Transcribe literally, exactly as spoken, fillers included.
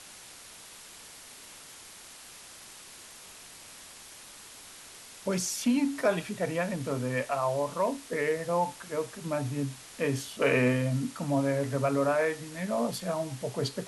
Pues sí calificaría dentro de ahorro, pero creo que más bien es eh, como de revalorar el dinero, o sea, un poco especulativo.